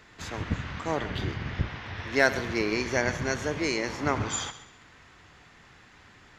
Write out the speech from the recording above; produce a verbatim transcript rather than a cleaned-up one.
Są korki. Wiatr wieje i zaraz nas zawieje znowuż.